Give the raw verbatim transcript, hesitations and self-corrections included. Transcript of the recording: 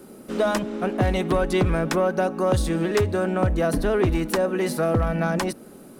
Done on anybody, my brother, cause you really don't know their story. They tell bliss around and it's